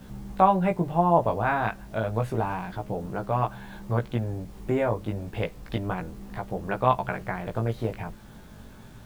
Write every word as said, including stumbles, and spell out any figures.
ต้องให้คุณพ่อแบบว่าเอองดสุราครับผมแล้วก็งดกินเปรี้ยวกินเผ็ดกินมันครับผมแล้วก็ออกกำลังกายแล้วก็ไม่เครียดครับ